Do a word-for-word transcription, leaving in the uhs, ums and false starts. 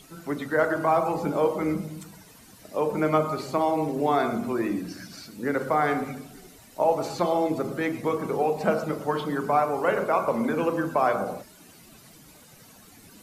Would you grab your Bibles and open, open them up to Psalm one, please? You're going to find all the Psalms, a big book of the Old Testament portion of your Bible, right about the middle of your Bible.